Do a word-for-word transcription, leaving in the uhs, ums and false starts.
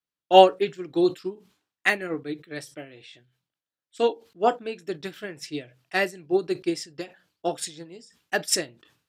or it will go through anaerobic respiration. So, what makes the difference here? As in both the cases, the oxygen is absent.